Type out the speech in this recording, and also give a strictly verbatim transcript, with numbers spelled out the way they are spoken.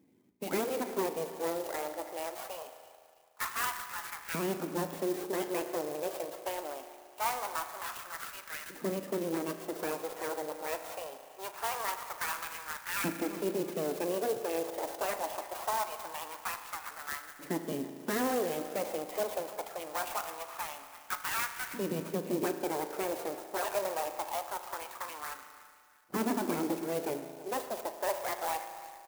Maybe the food is one brand of Nancy. High production snack maker Munitions family. During the multinational seabreeze, twenty twenty-one exercises held in the Black Sea. Ukraine wants to buy many more after T V Ks and even plans to establish a facility to manufacture underlying trucking. Following the increasing tensions between Russia and Ukraine, T V T conducted a reconnaissance flight in the night of April twenty twenty-one. Over the bounded region, this was the first ever